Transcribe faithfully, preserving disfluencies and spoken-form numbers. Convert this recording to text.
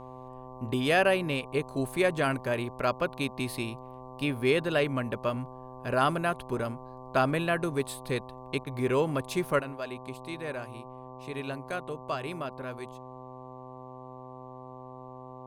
D R I ਨੇ ਇਹ ਖੁਫੀਆ ਜਾਣਕਾਰੀ ਪ੍ਰਾਪਤ ਕੀਤੀ ਸੀ ਕਿ ਵੇਧਲਾਈ ਮੰਡਪਮ, ਰਾਮਨਾਥਪੁਰਮ, ਤਾਮਿਲਨਾਡੂ ਵਿੱਚ ਸਥਿਤ ਇੱਕ ਗਿਰੋਹ ਮੱਛੀ ਫੜਨ ਵਾਲੀ ਕਿਸ਼ਤੀ ਦੇ ਰਾਹੀਂ ਸ਼੍ਰੀਲੰਕਾ ਤੋਂ ਭਾਰੀ ਮਾਤਰਾ ਵਿੱਚ